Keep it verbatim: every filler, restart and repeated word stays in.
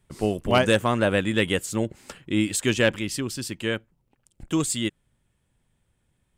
pour, pour ouais. défendre la vallée de la Gatineau. Et ce que j'ai apprécié aussi, c'est que tous y